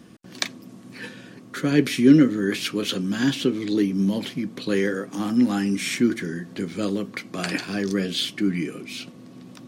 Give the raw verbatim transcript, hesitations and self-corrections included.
Tribes Universe was a massively multiplayer online shooter developed by Hi-Rez Studios.